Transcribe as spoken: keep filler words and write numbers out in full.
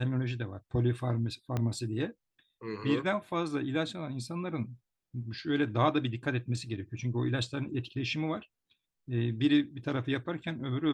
terminoloji de var. Polifarmasi farmasi diye. Hı hı. Birden fazla ilaç alan insanların şöyle daha da bir dikkat etmesi gerekiyor. Çünkü o ilaçların etkileşimi var. Ee, biri bir tarafı yaparken öbürü